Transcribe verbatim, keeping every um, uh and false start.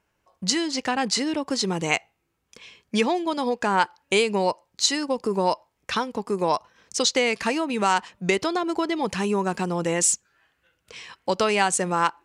じゅうじからじゅうろくじまで。日本語のほか、英語、中国語、韓国語、そして火曜日はベトナム語でも対応が可能です。お問い合わせは